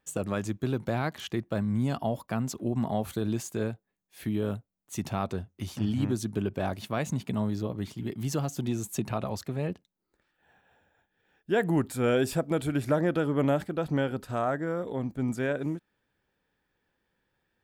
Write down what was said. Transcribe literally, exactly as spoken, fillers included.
Weil Sibylle Berg steht bei mir auch ganz oben auf der Liste für Zitate. Ich mhm. liebe Sibylle Berg. Ich weiß nicht genau wieso, aber ich liebe. Wieso hast du dieses Zitat ausgewählt? Ja gut, ich habe natürlich lange darüber nachgedacht, mehrere Tage und bin sehr in